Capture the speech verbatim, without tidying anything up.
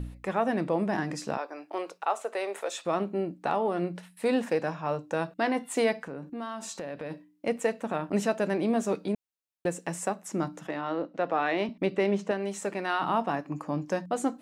gerade eine Bombe eingeschlagen und außerdem verschwanden dauernd Füllfederhalter, meine Zirkel, Maßstäbe et cetera. Und ich hatte dann immer so Ersatzmaterial dabei, mit dem ich dann nicht so genau arbeiten konnte, was natürlich